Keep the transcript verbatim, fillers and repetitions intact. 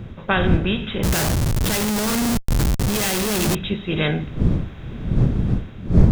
Palm Beach eta Chino ia ia iritsi ziren.